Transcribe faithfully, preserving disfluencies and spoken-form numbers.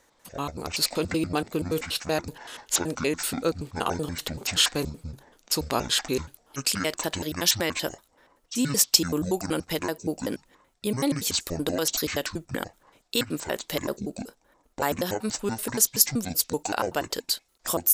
sagen. Also es könnte jemand genötigt werden, sein Geld für irgendeine Einrichtung zu spenden, zum Beispiel. Erklärt Katharina Schmelte. Sie ist Theologin und Pädagogin. Ihr männliches Pendant ist Richard Hübner, ebenfalls Pädagoge. Beide haben früher für das Bistum Würzburg gearbeitet. Trotz